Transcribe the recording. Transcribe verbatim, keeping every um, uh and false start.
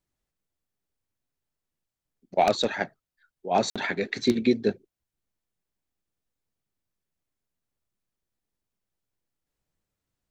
وعصر حاجة، وعصر حاجات كتير جدا.